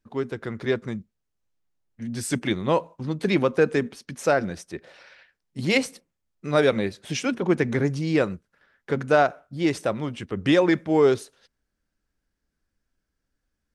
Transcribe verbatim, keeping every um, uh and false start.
какой-то конкретной дисциплины. Но внутри вот этой специальности есть, наверное, существует какой-то градиент, когда есть там, ну, типа, белый пояс,